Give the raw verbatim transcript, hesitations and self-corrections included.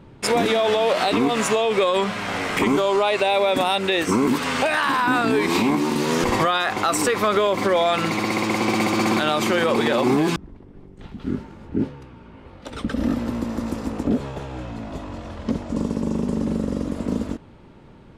This is where your lo anyone's logo can go right there where my hand is. Right, I'll stick my GoPro on and I'll show you what we get up to.